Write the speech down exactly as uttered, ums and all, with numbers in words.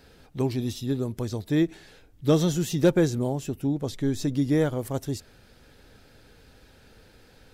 Donc j'ai décidé de me présenter dans un souci d'apaisement surtout, parce que ces guéguerres fratricides